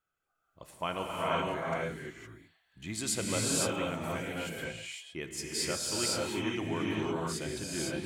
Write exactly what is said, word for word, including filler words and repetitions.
A final cry of victory. Jesus had left nothing unfinished. He had successfully completed the work he was sent to do.